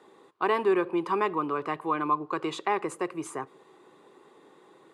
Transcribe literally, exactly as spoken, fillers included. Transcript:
A rendőrök mintha meggondolták volna magukat, és elkezdtek vissza.